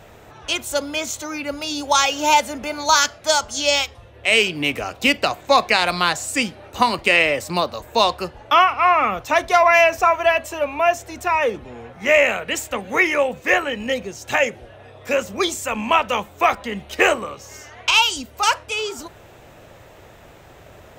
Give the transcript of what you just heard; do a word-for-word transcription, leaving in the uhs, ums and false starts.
It's a mystery to me why he hasn't been locked up yet. Hey, nigga, get the fuck out of my seat, punk-ass motherfucker. Uh-uh, take your ass over there to the musty table. Yeah, this the real villain niggas table. Cause we some motherfucking killers. Hey, fuck these...